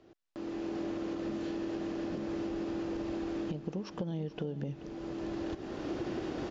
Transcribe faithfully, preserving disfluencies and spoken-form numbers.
игрушка на ютубе